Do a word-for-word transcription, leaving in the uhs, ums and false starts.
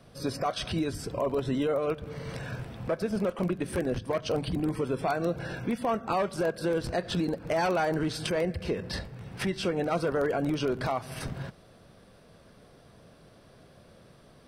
The Scotch key is almost a year old. But this is not completely finished. Watch on Qinu for the final. We found out that there's actually an airline restraint kit featuring another very unusual cuff.